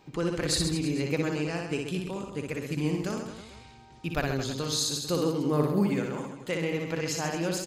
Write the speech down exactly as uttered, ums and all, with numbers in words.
puede presumir y de qué manera de equipo, de crecimiento. Y para nosotros es todo un orgullo, ¿no? Tener empresarios